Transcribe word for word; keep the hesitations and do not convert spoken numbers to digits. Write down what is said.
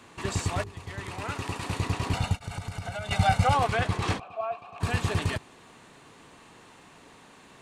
Just slide the gear you want. And then when you let go of it, apply tension again.